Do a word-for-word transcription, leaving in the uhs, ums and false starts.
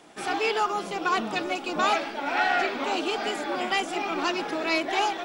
सभी लोगों से बात करने के बाद जिनके हित इस निर्णय से प्रभावित हो रहे थे